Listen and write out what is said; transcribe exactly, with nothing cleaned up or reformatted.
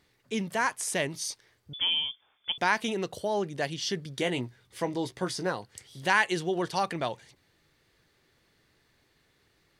in that sense, backing in the quality that he should be getting from those personnel. That is what we're talking about.